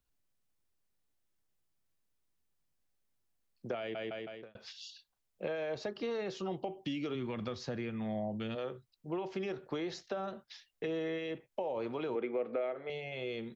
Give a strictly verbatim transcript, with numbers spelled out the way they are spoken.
Dai, dai. Eh, sai che sono un po' pigro di guardare serie nuove. Volevo finire questa e poi volevo riguardarmi